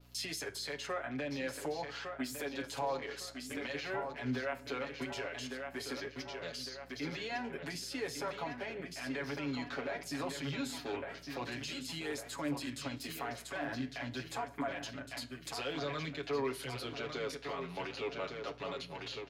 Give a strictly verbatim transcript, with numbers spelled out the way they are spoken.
et cetera. And then therefore we set the targets, we measure, and thereafter we judge. This is it. Yes. In the end, the C S R campaign and everything you collect is also useful for the G T S twenty twenty-five plan and the top management. Zajelizovaný Keter within the G T S plan, monitored by the top management.